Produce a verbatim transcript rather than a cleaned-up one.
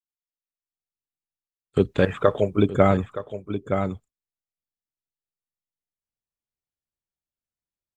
Puta, aí fica complicado, fica complicado.